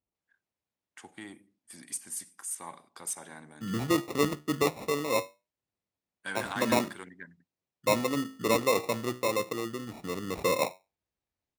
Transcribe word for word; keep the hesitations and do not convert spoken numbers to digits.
Çok iyi fizi- istatistik kısa kasar yani bence. Bizde kronik bir beslenme var. Evet Aslında aynen ben kronik yani. ben bunun biraz da asambrilikle alakalı olduğunu düşünüyorum. Mesela